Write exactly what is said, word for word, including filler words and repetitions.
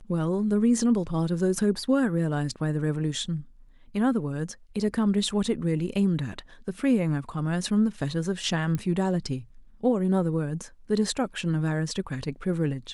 Well, the reasonable part of those hopes were realized by the revolution. In other words, it accomplished what it really aimed at, the freeing of commerce from the fetters of sham feudality, or, in other words, the destruction of aristocratic privilege.